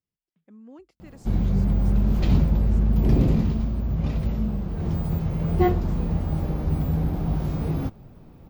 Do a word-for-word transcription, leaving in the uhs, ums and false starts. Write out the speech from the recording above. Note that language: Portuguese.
É muito interessante isso que você está falando.